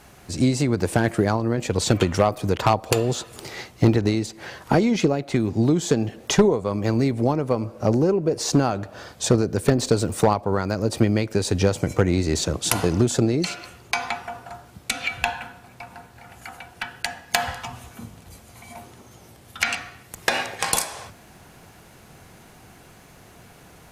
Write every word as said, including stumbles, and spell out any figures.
It's easy with the factory Allen wrench. It'll simply drop through the top holes into these. I usually like to loosen two of them and leave one of them a little bit snug so that the fence doesn't flop around. That lets me make this adjustment pretty easy. So simply loosen these.